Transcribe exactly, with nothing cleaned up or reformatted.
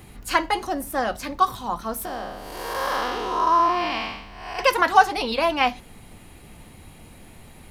ฉันเป็นคนเสิร์ฟฉันก็ขอเขาเสิร์ฟแกจะมาโทษฉันอย่างนี้ได้ไง